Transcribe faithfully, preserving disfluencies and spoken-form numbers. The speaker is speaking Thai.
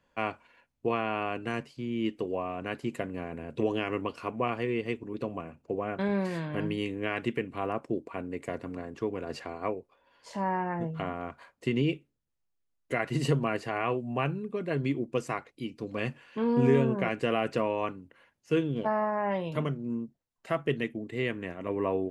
ว่าว่าหน้าที่ตัวหน้าที่การงานนะตัวงานมันบังคับว่าให้ให้คุณนุ้ยต้องมาเพราะว่าอืมันมีมงานที่เป็นภาระผูกพันในการทำงานช่วงเวลาเช้าใชอ่า่ทีนี้การที่จะมาเช้ามันก็ดันมีอุปสรรคอีกถูกไหมอืเรื่องการมจราจรซึ่งใช่ถ้ามันถ้าเป็นในกรุงเทพเนี่ยเราเรา